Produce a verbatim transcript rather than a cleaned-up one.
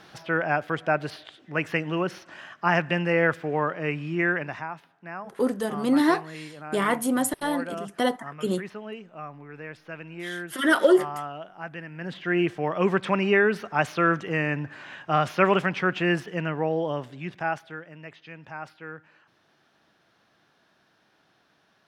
at First Baptist Lake Saint Louis. I have been there for a year and a half now. أوردر منها يعدي مثلا الثلاث سنين. فأنا قلت I've been in ministry for over twenty years. I served in uh, several different churches in the role of youth pastor and next gen pastor.